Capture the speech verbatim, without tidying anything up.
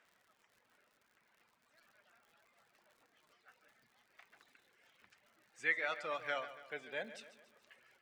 Sehr geehrter Herr Präsident,